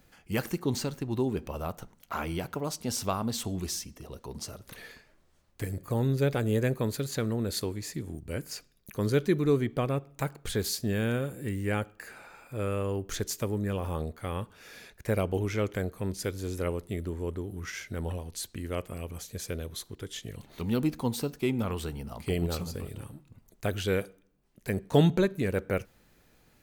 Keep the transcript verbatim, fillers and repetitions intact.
Jak ty koncerty budou vypadat a jak vlastně s vámi souvisí tyhle koncerty? Ten koncert, ani jeden koncert se mnou nesouvisí vůbec. Koncerty budou vypadat tak přesně, jak uh, představu měla Hanka, která bohužel ten koncert ze zdravotních důvodů už nemohla odspívat a vlastně se neuskutečnil. To měl být koncert k jejím narozeninám. K jejím narozeninám. Takže ten kompletní repertoár